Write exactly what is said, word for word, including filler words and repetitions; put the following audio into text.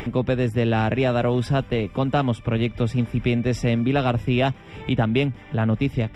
En COPE desde la Ría de Arousa te contamos proyectos incipientes en Vilagarcía y también la noticia